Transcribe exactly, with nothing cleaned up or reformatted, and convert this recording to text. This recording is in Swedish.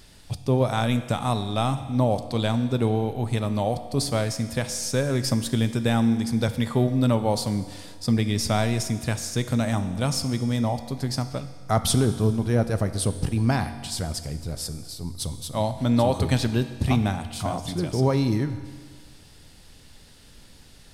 Och då är inte alla NATO-länder då och hela NATO Sveriges intresse. Liksom, skulle inte den liksom, definitionen av vad som, som ligger i Sveriges intresse kunna ändras om vi går med i NATO till exempel? Absolut, och notera att jag faktiskt så primärt svenska intressen. Som, som, som, ja, men NATO som kanske blir primärt ja, svenskt ja, intresse. Och E U.